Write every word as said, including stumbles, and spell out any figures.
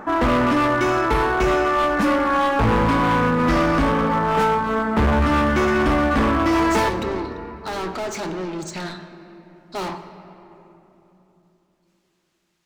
强度哦，高强度瑜伽哦。